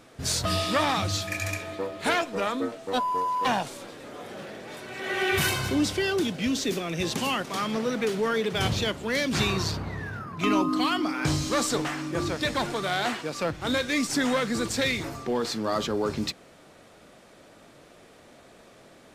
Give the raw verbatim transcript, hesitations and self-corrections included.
Raj, help them off. It was fairly abusive on his part. I'm a little bit worried about Chef Ramsay's, you know, karma. Russell. Yes, sir. Get off of there. Yes, sir. And let these two work as a team. Boris and Raj are working together.